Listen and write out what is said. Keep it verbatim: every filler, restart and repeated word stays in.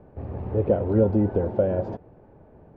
It got real deep there fast.